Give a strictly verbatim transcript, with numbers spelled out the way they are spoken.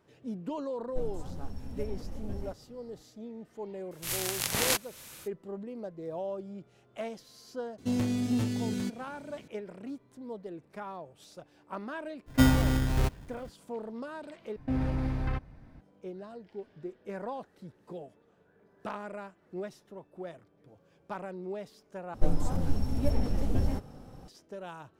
y dolorosa de estimulaciones sinfonervosas. El problema de hoy es encontrar el ritmo del caos, amar el caos, transformar el en algo de erótico para nuestro cuerpo, para nuestra, nuestra